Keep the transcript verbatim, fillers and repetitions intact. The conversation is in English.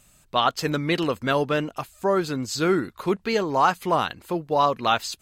But in the middle of Melbourne, a frozen zoo could be a lifeline for wildlife